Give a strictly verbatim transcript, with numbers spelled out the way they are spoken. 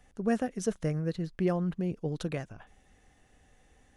The weather is a thing that is beyond me altogether.